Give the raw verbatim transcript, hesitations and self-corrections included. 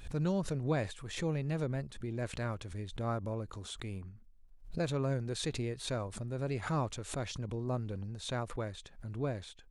The north and west were surely never meant to be left out of his diabolical scheme, let alone the city itself and the very heart of fashionable London in the south-west and west.